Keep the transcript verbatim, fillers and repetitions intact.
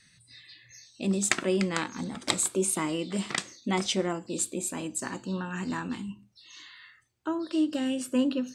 in-spray na ano, pesticide, natural pesticide sa ating mga halaman. Okay guys, thank you.